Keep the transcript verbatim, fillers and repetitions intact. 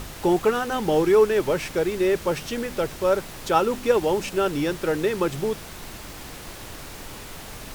કોંકણાના મૌર્યોને વશ કરીને પશ્ચિમી તટ પર ચાલુક્ય વંશના નિયંત્રણને મજબૂત